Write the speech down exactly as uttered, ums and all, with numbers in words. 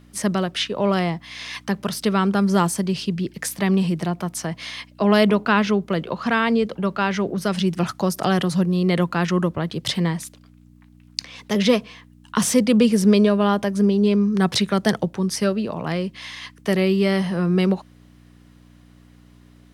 sebelepší oleje, tak prostě vám tam v zásadě chybí extrémně hydratace. Oleje dokážou pleť ochránit, dokážou uzavřít vlhkost, ale rozhodně ji nedokážou do pleti přinést. Takže asi kdybych zmiňovala, tak zmíním například ten opunciový olej, který je mimo